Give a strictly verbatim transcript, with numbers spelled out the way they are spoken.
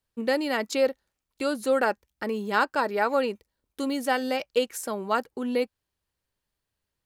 लिंक्डइनाचेर त्यो जोडात आनी ह्या कार्यावळींत तुमी जाल्ले एक संवाद उल्लेख